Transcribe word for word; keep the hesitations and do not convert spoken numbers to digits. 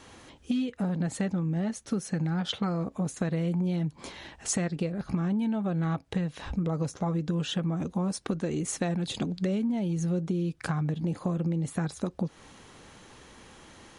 I na sedmom mestu se našlo ostvarenje Sergeja Rahmanjinova, napev Blagoslovi duše moja Gospoda iz Svenoćnog bdenja izvodi kamerni hor Ministarstva kulture.